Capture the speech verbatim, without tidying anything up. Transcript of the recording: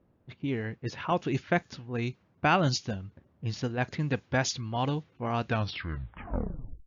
here is how to effectively balance them in selecting the best model for our downstream.